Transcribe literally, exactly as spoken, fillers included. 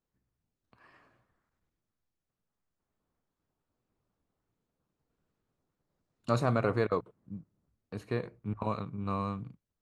O sea, me refiero, es que no, no.